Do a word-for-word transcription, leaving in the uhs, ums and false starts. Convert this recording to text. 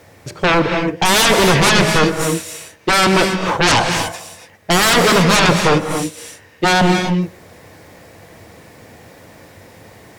It's called An Inheritance in Christ. An Inheritance in